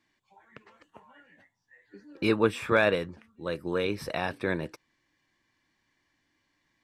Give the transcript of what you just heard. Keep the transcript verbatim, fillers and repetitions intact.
It was shredded like lace after an attack.